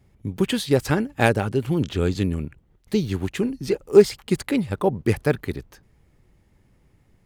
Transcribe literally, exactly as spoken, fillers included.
بہٕ چھس یژھان اعدادن ہند جٲیزٕ نِیُن تہٕ یہ وٕچھن ز أسۍ کتھ کٔنۍ ہیکو بہتر کٔرتھ۔